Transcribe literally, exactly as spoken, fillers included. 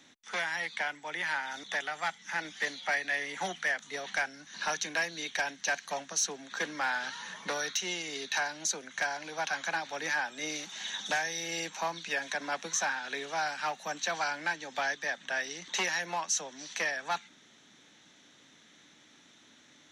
เพื่อให้การบริหารแต่ละวัดหั่นเป็นไปในรูปแบบเดียวกันเฮาจึงได้มีการจัดกองประชุมขึ้นมาโดยที่ทางศูนย์กลางหรือว่าทางคณะบริหารนี้ได้พร้อมเพียงกันมาปรึกษาหรือว่าเฮาควรจะวางนโยบายแบบใดที่ให้เหมาะสมแก่วัด